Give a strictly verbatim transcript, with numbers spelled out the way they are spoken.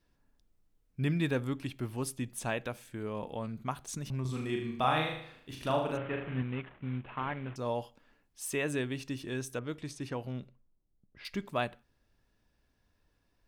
Nimm dir da wirklich bewusst die Zeit dafür und mach es nicht nur so nebenbei. Ich glaube, dass jetzt in den nächsten Tagen das auch sehr, sehr wichtig ist, da wirklich sich auch ein Stück weit